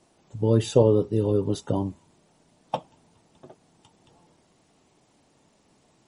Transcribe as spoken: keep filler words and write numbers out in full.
The boy saw that the oil was gone.